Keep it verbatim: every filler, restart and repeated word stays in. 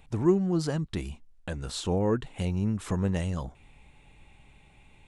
The room was empty, and the sword hanging from a nail.